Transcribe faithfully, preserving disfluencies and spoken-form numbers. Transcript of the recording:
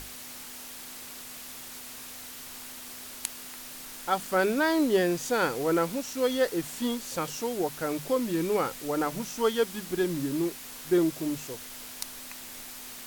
Afanan miensa wana husuo ye efi saso wo kanko mienu a wana husuo ye bibre mienu benkum so.